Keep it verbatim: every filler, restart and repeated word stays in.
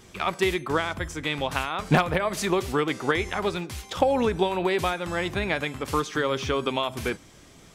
updated graphics the game will have. Now, they obviously look really great. I wasn't totally blown away by them or anything. I think the first trailer showed them off a bit